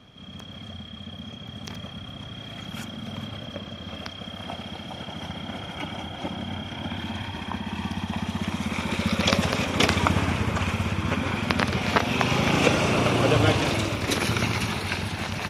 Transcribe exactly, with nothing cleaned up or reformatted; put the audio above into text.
Ada macam